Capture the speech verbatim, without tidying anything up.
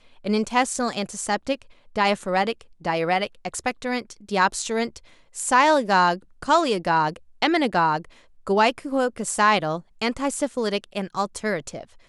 an intestinal antiseptic, diaphoretic, diuretic, expectorant, deobstruent, sialagogue, cholagogue, emmenagogue, goicococidal, antisyphilitic, and alterative.